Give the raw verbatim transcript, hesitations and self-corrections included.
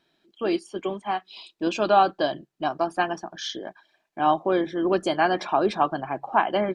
做一次中餐有的时候都要等两到三个小时，然后或者是如果简单的炒一炒可能还快，但是